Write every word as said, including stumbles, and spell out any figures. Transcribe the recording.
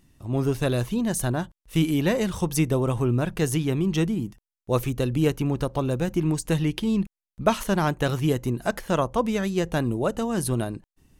منذ ثلاثين سنة في إيلاء الخبز دوره المركزي من جديد، وفي تلبية متطلبات المستهلكين بحثاً عن تغذية أكثر طبيعية وتوازناً.